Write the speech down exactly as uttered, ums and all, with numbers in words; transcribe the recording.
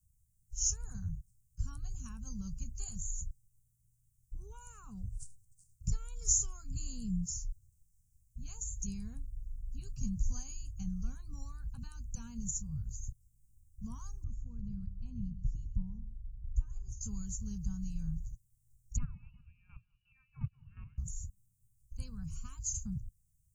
Sure, come and have a look at this. Wow! Dinosaur games! Yes, dear, you can play and learn more about dinosaurs. Long before there were any people, dinosaurs lived on the earth. They were hatched from